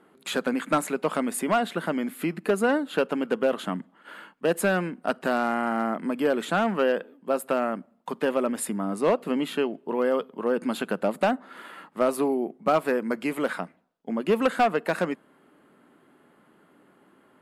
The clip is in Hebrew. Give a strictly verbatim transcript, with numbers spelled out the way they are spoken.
כשאתה נכנס לתוך המשימה, יש לך מין פיד כזה שאתה מדבר שם. בעצם אתה מגיע לשם, ואז אתה כותב על המשימה הזאת, ומי שרואה רואה את מה שכתבת, ואז הוא בא ומגיב לך. הוא מגיב לך, וככה